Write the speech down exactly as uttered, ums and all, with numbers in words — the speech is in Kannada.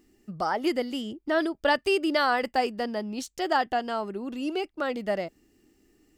ಬಾಲ್ಯದಲ್ಲಿ ನಾನು ಪ್ರತಿದಿನ ಆಡ್ತಾ ಇದ್ದ ನನ್ನಿಷ್ಟದ್ ಆಟನ ಅವ್ರು ರೀಮೇಕ್ ಮಾಡಿದಾರೆ!